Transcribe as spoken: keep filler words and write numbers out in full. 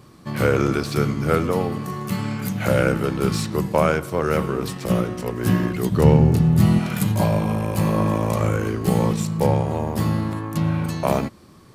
Hell isn't hello, heaven is goodbye, forever is time for me to go. I was born on